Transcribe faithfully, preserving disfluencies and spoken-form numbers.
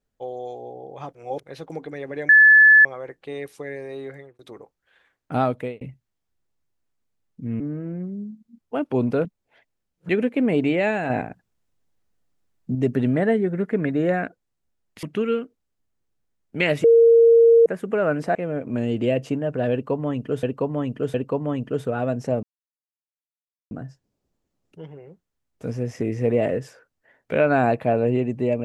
o Japón. Eso como que me llamaría mucho a ver qué fue de ellos en el futuro. Ah, ok. Mm, buen punto. Yo creo que me iría, de primera, yo creo que me iría futuro. Mira, si está súper avanzada, que me, me iría a China para ver cómo incluso, ver cómo incluso, ver cómo incluso ha avanzado más. Ujú. Entonces sí, sería eso. Pero nada, Carlos, yo ahorita ya me